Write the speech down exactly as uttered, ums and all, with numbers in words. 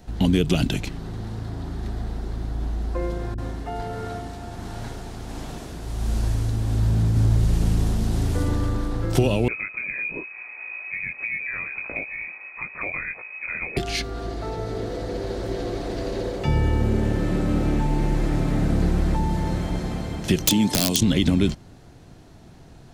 on the Atlantic. For our pitch. fifteen thousand eight hundred